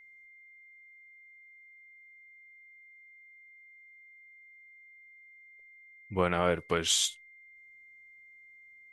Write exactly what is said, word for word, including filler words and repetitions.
Bueno, a ver, pues